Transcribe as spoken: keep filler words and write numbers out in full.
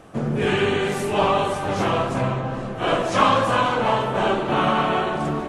This was the charter, the charter of the land.